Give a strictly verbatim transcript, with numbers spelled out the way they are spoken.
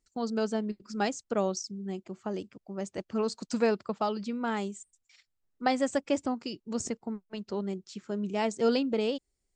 com os meus amigos mais próximos, né? Que eu falei que eu converso até pelos cotovelos, porque eu falo demais. Mas essa questão que você comentou, né, de familiares, eu lembrei.